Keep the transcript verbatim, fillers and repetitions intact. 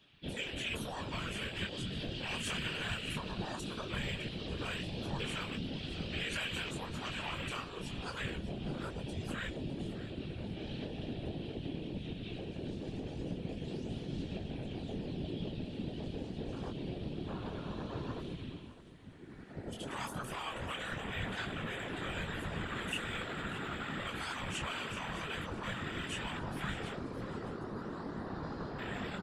eighty-four miles engines, one second ahead from the most of the main, late forty-seven. These engines were twenty-one tons, rated at the T three. Crocker found when Ernie kept the meeting to an end from the road street. The battle slams over the nickel right each lumber freight.